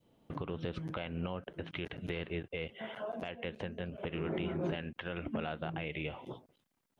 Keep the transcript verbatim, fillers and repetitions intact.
Cruises Connaught Street there is a pedestrian-friendly Central Plaza area.